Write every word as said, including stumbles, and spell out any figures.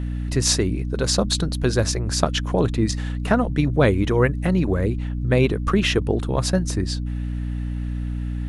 It is see that a substance possessing such qualities cannot be weighed or in any way made appreciable to our senses.